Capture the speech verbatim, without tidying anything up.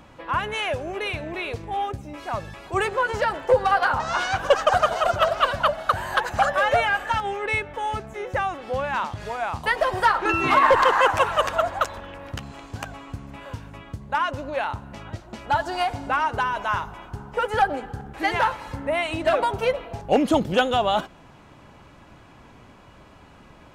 아니 우리 우리 포지션. 우리 포지션 돈 많아. 아니 아까 우리 포지션 뭐야 뭐야? 센터 부장. 그치? 나 누구야? 나중에? 나 나 나. 효진 언니. 센터? 내 이름. 연봉킨? 엄청 부장가 봐.